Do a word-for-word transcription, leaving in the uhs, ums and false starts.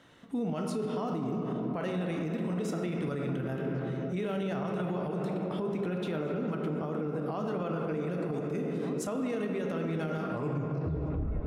பூ மன்சூர் ஹாதியின் படையினரை எதிர்கொண்டு சண்டையிட்டு வருகின்றனர். ஈரானிய ஆதரவு ஹவுதி ஹவுதி கிளர்ச்சியாளர்கள் மற்றும் அவர்களது ஆதரவாளர்களை இலக்கு வைத்து சவுதி அரேபியா தலைமையிலான